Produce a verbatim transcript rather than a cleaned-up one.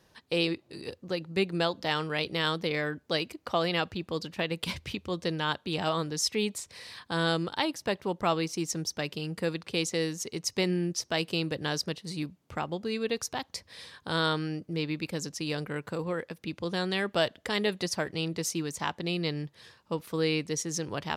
a like big meltdown right now. They're like calling out people to try to get people to not be out on the streets. Um, I expect we'll probably see some spiking COVID cases. It's been spiking, but not as much as you probably would expect. Um, maybe because it's a younger cohort of people down there, but kind of disheartening to see what's happening. And hopefully this isn't what happens.